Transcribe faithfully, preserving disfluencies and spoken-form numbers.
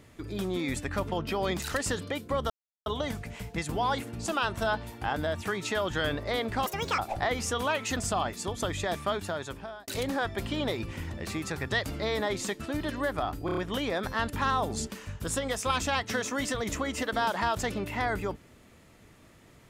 E! News, the couple joined Chris's big brother Luke, his wife Samantha, and their three children in Costa Rica. A selection site also shared photos of her in her bikini as she took a dip in a secluded river with Liam and pals. The singer slash actress recently tweeted about how taking care of your